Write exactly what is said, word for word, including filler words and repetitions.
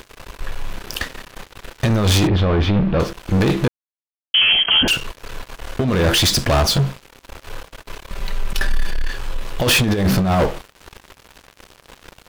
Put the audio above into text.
En dan zie, zal je zien dat Make om reacties te plaatsen. Als je nu denkt van nou,